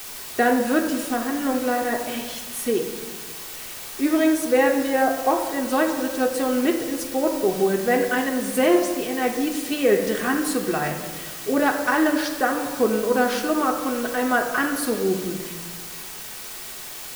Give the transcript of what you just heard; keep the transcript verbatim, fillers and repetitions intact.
dann wird die Verhandlung leider echt zäh. Übrigens werden wir oft in solchen Situationen mit ins Boot geholt, wenn einem selbst die Energie fehlt, dran zu bleiben oder alle Stammkunden oder Schlummerkunden einmal anzurufen.